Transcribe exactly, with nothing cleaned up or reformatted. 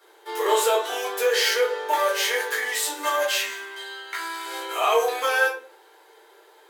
Про забуте шепоче крізь ночі, а у мене